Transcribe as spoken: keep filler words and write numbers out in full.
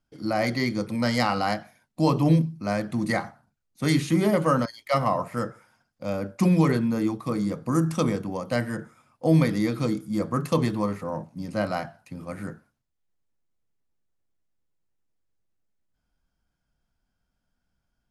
来这个东南亚来过冬来度假，所以十一月份儿呢，刚好是呃中国人的游客也不是特别多，但是欧美的游客也不是特别多的时候，你再来挺合适。